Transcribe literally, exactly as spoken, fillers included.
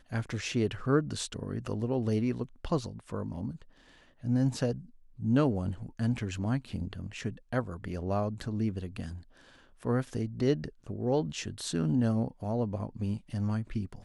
After she had heard the story, the little lady looked puzzled for a moment, and then said, "No one who enters my kingdom should ever be allowed to leave it again, for if they did, the world should soon know all about me and my people."